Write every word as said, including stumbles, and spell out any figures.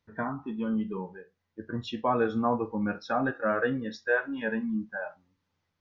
mercanti di ogni dove e principale snodo commerciale tra regni esterni e regni interni.